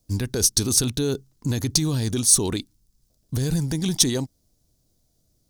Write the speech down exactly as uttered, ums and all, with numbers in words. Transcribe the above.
എന്റെ test result negative ആയതിൽ sorry. വേറെ എന്തെങ്കിലും ചെയ്യാം.